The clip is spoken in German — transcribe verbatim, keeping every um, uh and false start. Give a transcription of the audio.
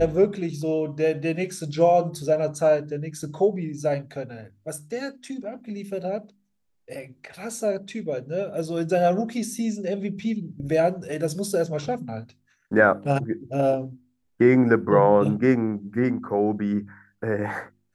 wirklich so der, der nächste Jordan zu seiner Zeit, der nächste Kobe sein könne. Was der Typ abgeliefert hat, ey, krasser Typ halt, ne? Also in seiner Rookie-Season M V P werden, ey, das musst du erstmal schaffen halt. Ja, Da, äh, gegen LeBron, und, gegen, gegen Kobe. Äh,